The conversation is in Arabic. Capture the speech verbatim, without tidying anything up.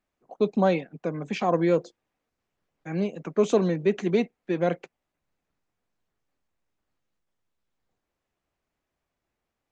خطوط ميه، انت ما فيش عربيات، فاهمني؟ انت بتوصل من بيت لبيت بمركب.